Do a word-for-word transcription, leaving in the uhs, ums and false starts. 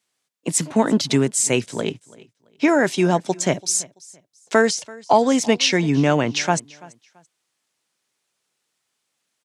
It's important to do it safely. Here are a few helpful tips. First, always make sure you know and trust